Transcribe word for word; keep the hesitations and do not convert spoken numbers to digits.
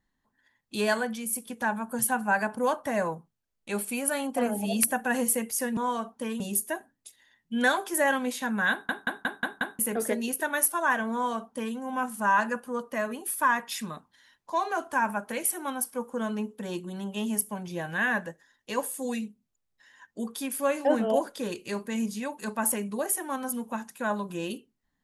E ela disse que estava com essa vaga para o hotel. Eu fiz a Aham. entrevista para recepcionista. Não quiseram me chamar Ok. recepcionista, mas falaram: Ó, tem uma vaga para o hotel em Fátima. Como eu estava três semanas procurando emprego e ninguém respondia nada, eu fui. O que foi ruim, Aham. porque eu perdi, o- eu passei duas semanas no quarto que eu aluguei.